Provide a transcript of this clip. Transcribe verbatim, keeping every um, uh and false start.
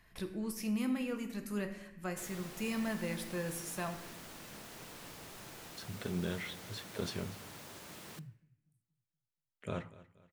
O cinema e a literatura vai ser o tema desta sessão. Entender a situação. Claro.